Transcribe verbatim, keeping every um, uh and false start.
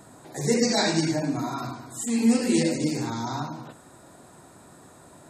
အရေးတကအရေးထဲမှာဆွေမျိုးတွေရဲ့အရေးဟာ